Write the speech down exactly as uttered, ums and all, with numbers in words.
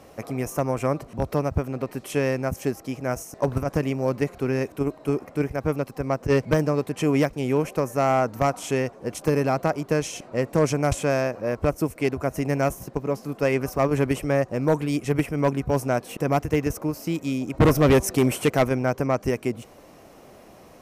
jakim jest samorząd, bo to na pewno dotyczy nas wszystkich, nas obywateli młodych, który, który, których na pewno te tematy będą dotyczyły, jak nie już, to za dwa, trzy, cztery lata i też to, że nasze placówki edukacyjne nas po prostu tutaj wysłały, żebyśmy mogli, żebyśmy mogli poznać tematy tej dyskusji i, i porozmawiać z kimś ciekawym na tematy, jakie dziś